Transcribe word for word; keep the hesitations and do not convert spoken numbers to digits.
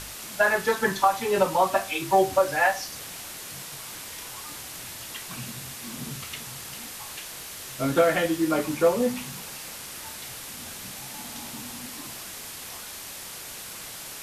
that have just been touching in the month of April possessed? I'm sorry, I handed you my controller?